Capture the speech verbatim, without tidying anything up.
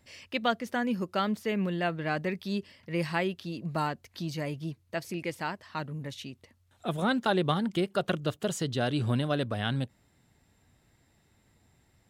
कि पाकिस्तानी हुकाम से मुल्ला बरादर की रिहाई की बात की जाएगी। तफसील के साथ हारून रशीद। अफगान तालिबान के कतर दफ्तर से जारी होने वाले बयान में